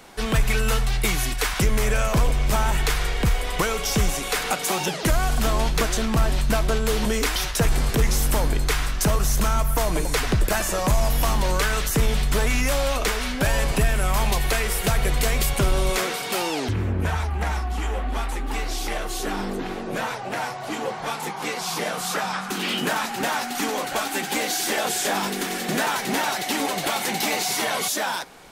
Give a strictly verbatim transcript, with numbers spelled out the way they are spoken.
Make it look easy. Give me the whole pie, real cheesy. I told you, girl, no, but you might not believe me. She taking pictures for me, told her smile for me. Pass her off, I'm a real team player. Bandana on my face like a gangster. Knock, knock, you about to get shell-shocked. Knock, knock, you about to get shell-shocked. Knock, knock, you about to get shell-shocked. Knock, knock, you about to get shell-shocked.